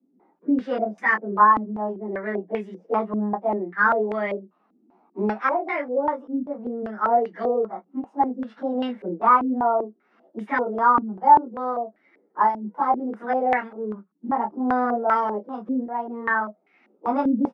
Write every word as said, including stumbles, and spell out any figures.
appreciate him stopping by. You know, he's in a really busy schedule out there in Hollywood. And as I was interviewing Ari Gold, a text message came in from Daddy Ho. He's telling me, oh, I'm available. Uh, and five minutes later, I'm going to call him. Uh, I can't do it right now. And then he just